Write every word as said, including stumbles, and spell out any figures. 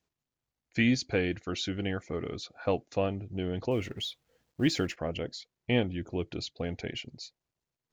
Fees paid for souvenir photos help fund new enclosures, research projects, and eucalyptus plantations.